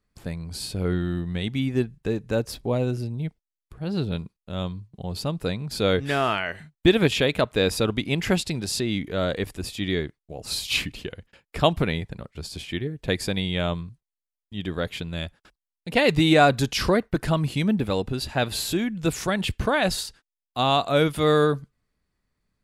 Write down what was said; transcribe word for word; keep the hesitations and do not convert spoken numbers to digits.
things. So maybe that, that that's why there's a new president um, or something. So no, bit of a shake-up there. So it'll be interesting to see uh, if the studio, well, studio company, they're not just a studio, takes any um, new direction there. Okay, the uh, Detroit Become Human developers have sued the French press uh, over